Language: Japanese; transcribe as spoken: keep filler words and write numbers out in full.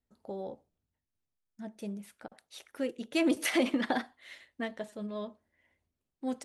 こう、なんていうんですか、低い池みたいな、なんかその、もうち